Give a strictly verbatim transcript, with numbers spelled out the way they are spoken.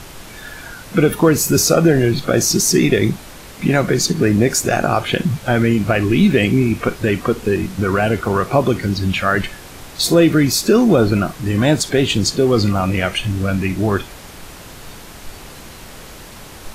But of course, the Southerners, by seceding, you know, basically nixed that option. I mean, by leaving, he put, they put the, the radical Republicans in charge. Slavery still wasn't, the emancipation still wasn't on the option when the war